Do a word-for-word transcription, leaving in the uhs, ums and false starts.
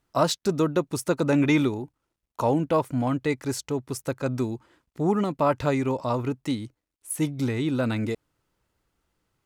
ಅಷ್ಟ್ ದೊಡ್ಡ ಪುಸ್ತಕದಂಗ್ಡಿಲೂ "count of Monte ಕ್ರಿಸ್ಟೋ" ಪುಸ್ತಕದ್ದು ಪೂರ್ಣ ಪಾಠ ಇರೋ ಆವೃತ್ತಿ ಸಿಗ್ಲೇ ಇಲ್ಲ ನಂಗೆ.